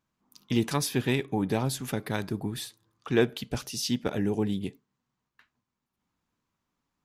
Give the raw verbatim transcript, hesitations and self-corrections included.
Il est transféré au Darüşşafaka Doğuş, club qui participe à l'Euroligue.